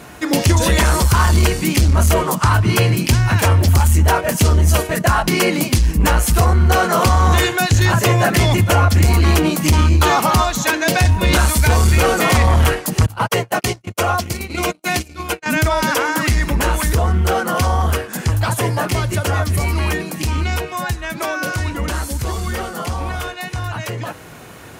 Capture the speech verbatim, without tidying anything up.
Cercano alibi ma sono abili a camuffarsi da persone insospettabili. Nascondono attentamente i propri limiti. Nascondono attentamente i propri limiti. Nascondono attentamente i propri limiti.